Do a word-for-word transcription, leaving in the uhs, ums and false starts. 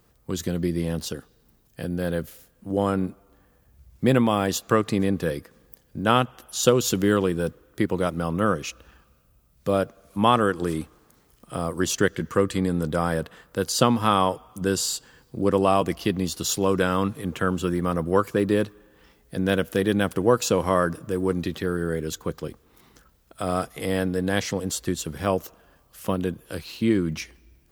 was going to be the answer. And that if one minimized protein intake, not so severely that people got malnourished, but moderately uh, restricted protein in the diet, that somehow this would allow the kidneys to slow down in terms of the amount of work they did, and that if they didn't have to work so hard, they wouldn't deteriorate as quickly. Uh, and the National Institutes of Health funded a huge